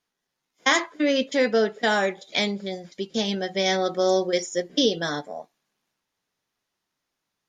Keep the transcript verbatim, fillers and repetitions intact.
Factory turbocharged engines became available with the B model.